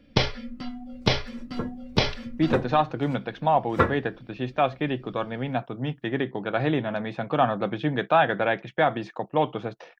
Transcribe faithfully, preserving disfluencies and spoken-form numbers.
Viidates aastakümneteks maapuude peidetud ja siis taas kirikutorni vinnatud Mihkli kiriku, keda helinane, mis on kõlanud läbi sünget aegade, rääkis peapiiskop lootusest,